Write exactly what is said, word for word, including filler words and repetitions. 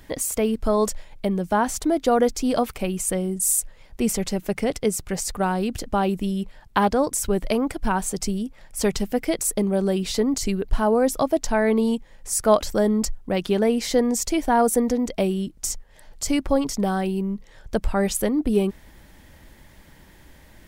stapled in the vast majority of cases. The certificate is prescribed by the Adults with Incapacity Certificates in Relation to Powers of Attorney Scotland Regulations two thousand eight. two point nine. The person being